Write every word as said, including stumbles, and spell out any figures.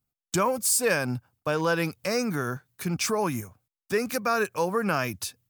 Don't sin by letting anger control you. Think about it overnight